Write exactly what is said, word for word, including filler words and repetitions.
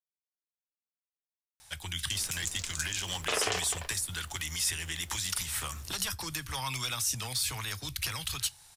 La conductrice n'a été que légèrement blessée, mais son test d'alcoolémie s'est révélé positif. La DIRCO déplore un nouvel incident sur les routes qu'elle entretient.